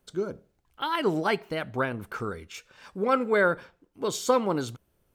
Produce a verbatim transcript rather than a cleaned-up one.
It's good. I like that brand of courage. One where, well, someone is